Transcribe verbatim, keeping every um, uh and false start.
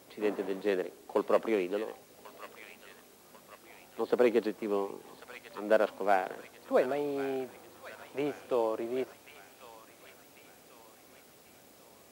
incidenti del genere col proprio idolo, non saprei che aggettivo andare a scovare. Tu hai mai visto, rivisto